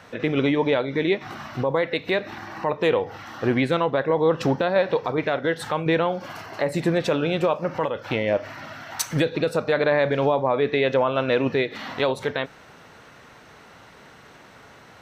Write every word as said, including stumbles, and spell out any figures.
Clarity मिल गई होगी आगे के लिए। बाय बाय, टेक केयर, पढ़ते रहो। रिवीजन और बैकलॉग अगर छूटा है तो अभी टारगेट्स कम दे रहा हूँ, ऐसी चीज़ें चल रही हैं जो आपने पढ़ रखी हैं यार। व्यक्तिगत सत्याग्रह है, विनोबा भावे थे या जवाहरलाल नेहरू थे या उसके टाइम